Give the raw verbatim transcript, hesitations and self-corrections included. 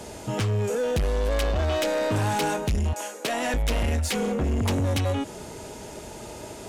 Happy birthday to me.